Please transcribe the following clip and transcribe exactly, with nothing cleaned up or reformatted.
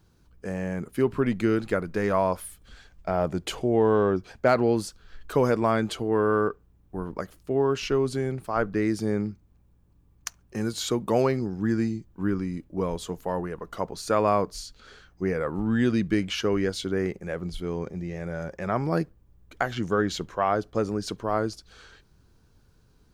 and feel pretty good. Got a day off. Uh, the tour, Bad Wolves co-headline tour, we're like four shows in, five days in, and it's so going really, really well so far. We have a couple sellouts. We had a really big show yesterday in Evansville, Indiana, and I'm like actually very surprised, pleasantly surprised.